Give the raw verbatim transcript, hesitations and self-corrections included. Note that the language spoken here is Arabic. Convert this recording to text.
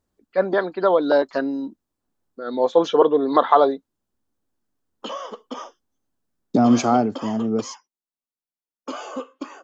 كان بيعمل كده ولا كان ما ما وصلش برضو للمرحله دي؟ يعني مش عارف يعني، بس